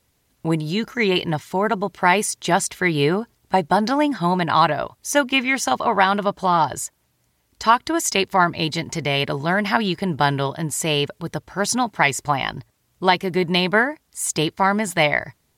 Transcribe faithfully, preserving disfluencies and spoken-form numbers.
when you create an affordable price just for you by bundling home and auto. So give yourself a round of applause. Talk to a State Farm agent today to learn how you can bundle and save with a personal price plan. Like a good neighbor, State Farm is there.